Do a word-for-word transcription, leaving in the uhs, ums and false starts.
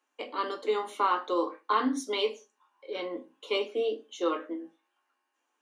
hanno trionfato Anne Smith e Kathy Jordan.